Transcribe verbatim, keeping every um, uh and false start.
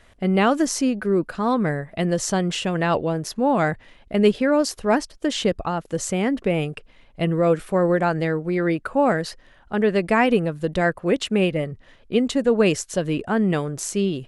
And now the sea grew calmer, and the sun shone out once more, and the heroes thrust the ship off the sandbank, and rowed forward on their weary course, under the guiding of the dark witch maiden, into the wastes of the unknown sea.